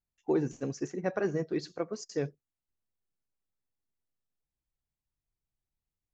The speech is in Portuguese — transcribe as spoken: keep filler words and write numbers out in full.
coisas. Eu não sei se ele representa isso para você.